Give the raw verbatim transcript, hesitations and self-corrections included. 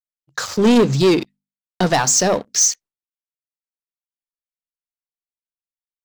clear view of ourselves.